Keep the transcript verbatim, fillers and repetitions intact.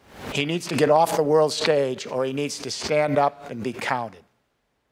He needs to get off the world stage, or he needs to stand up and be counted.